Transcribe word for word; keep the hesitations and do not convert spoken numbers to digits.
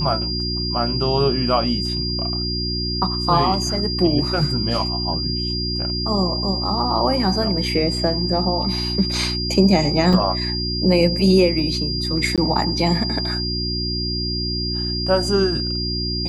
蛮蛮多都遇到疫情吧，哦，所以所以是补一阵子没有好好旅行这样。嗯嗯哦，我也想说你们学生之后听起来很像那个毕业旅行出去玩这样。但是